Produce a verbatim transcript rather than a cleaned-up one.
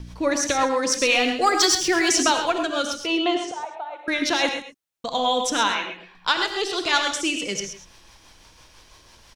core Star Wars fan, or just curious about one of the most famous sci-fi franchises of all time, Unofficial Galaxies is